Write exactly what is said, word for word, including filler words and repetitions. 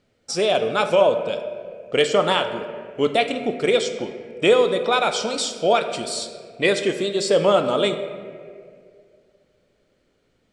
zero na volta. Pressionado, o técnico Crespo deu declarações fortes neste fim de semana, além